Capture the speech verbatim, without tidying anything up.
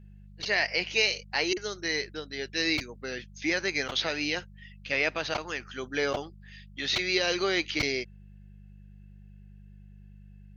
O sea, es que ahí es donde, donde yo te digo, pero fíjate que no sabía qué había pasado con el Club León. Yo sí vi algo de que